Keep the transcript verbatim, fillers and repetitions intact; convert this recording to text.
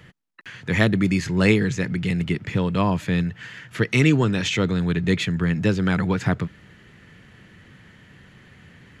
there had to be these layers that began to get peeled off. And for anyone that's struggling with addiction, Brent, it doesn't matter what type of